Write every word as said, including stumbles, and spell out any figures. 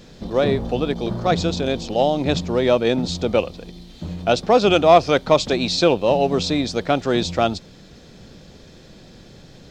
Grave political crisis in its long history of instability. As President Arthur Costa y Silva oversees the country's trans